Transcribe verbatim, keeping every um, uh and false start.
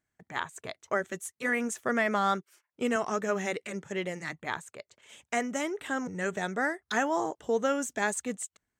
basket. Or if it's earrings for my mom, you know, I'll go ahead and put it in that basket. And then come November, I will pull those baskets